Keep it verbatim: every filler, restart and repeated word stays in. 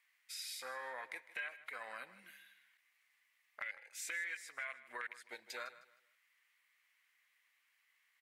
So I'll get that going. Alright, serious amount of work has been done.